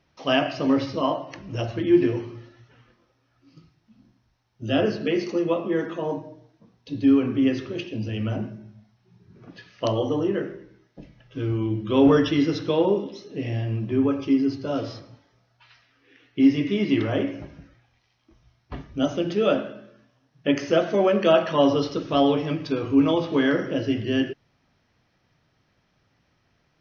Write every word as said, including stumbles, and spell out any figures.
Clap, somersault, that's what you do. That is basically what we are called to do and be as Christians, amen? To follow the leader, to go where Jesus goes and do what Jesus does. Easy peasy, right? Nothing to it. Except for when God calls us to follow him to who knows where, as he did